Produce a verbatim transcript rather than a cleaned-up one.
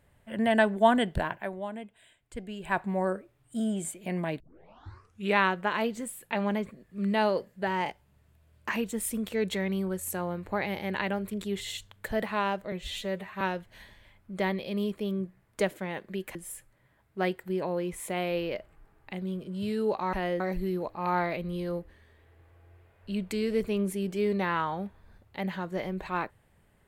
And then I wanted that. I wanted to be have more ease in my. Yeah, but I just, I want to note that I just think your journey was so important, and I don't think you sh- could have or should have done anything different, because like we always say, I mean, you are who you are, and you you do the things you do now and have the impact